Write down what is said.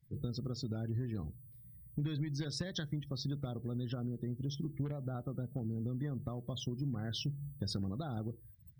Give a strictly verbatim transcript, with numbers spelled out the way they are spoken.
importância para a cidade e região. Em dois mil e dezessete, a fim de facilitar o planejamento e a infraestrutura, a data da comenda ambiental passou de março, que é a Semana da Água,